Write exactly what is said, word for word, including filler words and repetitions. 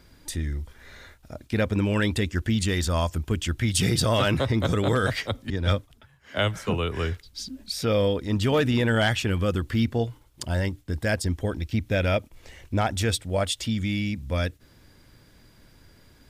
to uh, get up in the morning, take your P Js off, and put your P Js on and go to work, you know? Absolutely. So enjoy the interaction of other people. I think that that's important to keep that up. Not just watch T V, but